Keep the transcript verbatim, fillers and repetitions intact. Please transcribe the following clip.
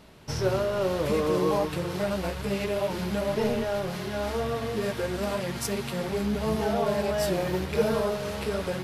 So people walking around like they don't know, they don't know. Living lying, taking with nowhere to go. Kill them.